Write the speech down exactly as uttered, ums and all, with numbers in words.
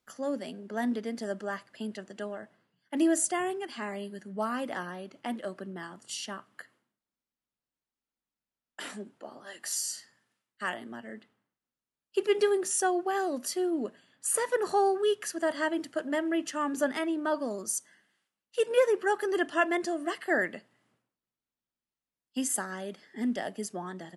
clothing blended into the black paint of the door, and he was staring at Harry with wide-eyed and open-mouthed shock. "Oh, bollocks," Harry muttered. He'd been doing so well, too. Seven whole weeks without having to put memory charms on any muggles. He'd nearly broken the departmental record. He sighed and dug his wand out